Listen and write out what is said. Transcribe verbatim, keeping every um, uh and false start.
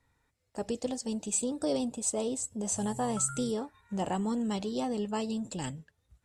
Capítulos veinticinco y veintiséis de Sonata de estío de Ramón María del Valle-Inclán.